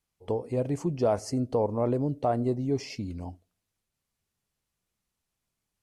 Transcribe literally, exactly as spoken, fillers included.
e a rifugiarsi intorno alle montagne di Yoshino.